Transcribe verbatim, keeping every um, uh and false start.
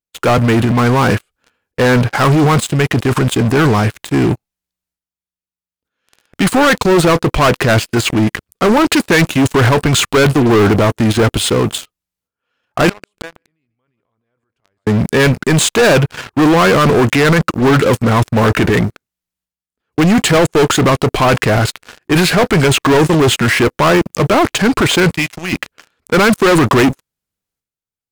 God made in my life, and how he wants to make a difference in their life too. Before I close out the podcast this week, I want to thank you for helping spread the word about these episodes. I don't spend any money on advertising and instead rely on organic word-of-mouth marketing. When you tell folks about the podcast, it is helping us grow the listenership by about ten percent each week, and I'm forever grateful.